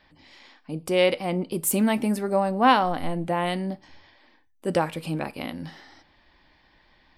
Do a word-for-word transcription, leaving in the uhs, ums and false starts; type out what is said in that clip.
I did, and it seemed like things were going well, and then the doctor came back in.